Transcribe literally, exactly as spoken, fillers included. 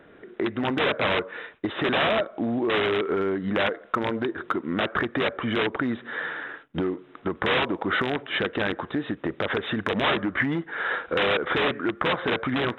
et demander la parole. Et c'est là où euh, euh, il a commandé, m'a traité à plusieurs reprises de, de porc, de cochon, chacun a écouté, c'était pas facile pour moi, et depuis, euh, faire le porc, c'est la plus vieille